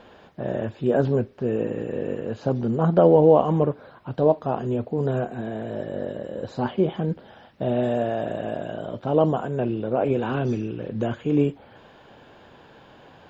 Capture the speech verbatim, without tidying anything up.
في أزمة سد النهضة، وهو أمر أتوقع أن يكون صحيحا طالما أن الرأي العام الداخلي